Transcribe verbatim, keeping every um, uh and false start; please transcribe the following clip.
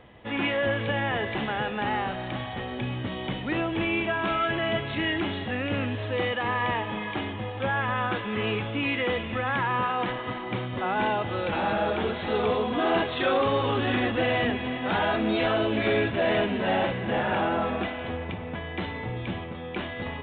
Years as my map. We'll meet on edges soon, said I. Proudly pleaded brow. Ah, but I was so much older then. I'm younger than that now.